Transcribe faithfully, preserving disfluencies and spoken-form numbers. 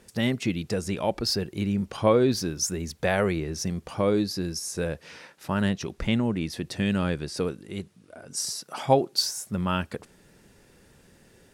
Stamp duty does the opposite. It imposes these barriers, imposes uh, financial penalties for turnover, so it, it halts the market.